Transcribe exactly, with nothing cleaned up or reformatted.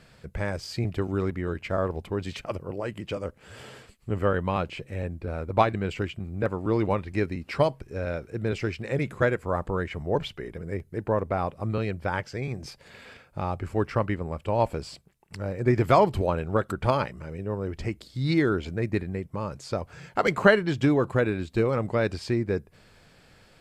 the past seem to really be very charitable towards each other or like each other very much. And uh, the Biden administration never really wanted to give the Trump uh, administration any credit for Operation Warp Speed. I mean, they, they brought about a million vaccines uh, before Trump even left office. Uh, and they developed one in record time. I mean, normally it would take years, and they did it in eight months. So, I mean, credit is due where credit is due, and I'm glad to see that